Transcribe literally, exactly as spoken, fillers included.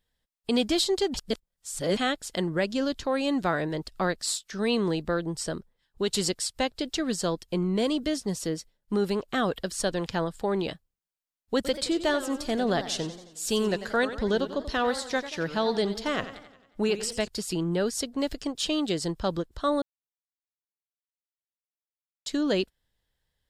In addition to this, tax and regulatory environment are extremely burdensome, which is expected to result in many businesses moving out of Southern California. With the two thousand ten election seeing the current political power structure held intact, we expect to see no significant changes in public policy. Too late.